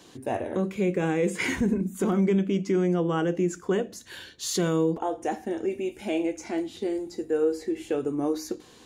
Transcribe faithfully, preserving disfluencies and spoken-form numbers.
better. Okay guys, so I'm going to be doing a lot of these clips, so I'll definitely be paying attention to those who show the most support.